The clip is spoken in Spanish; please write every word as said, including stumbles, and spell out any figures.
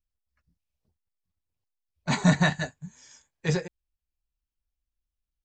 Ese-